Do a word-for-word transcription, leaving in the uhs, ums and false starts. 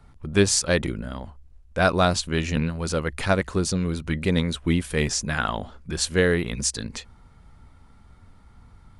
But this I do know. That last vision was of a cataclysm whose beginnings we face now, this very instant.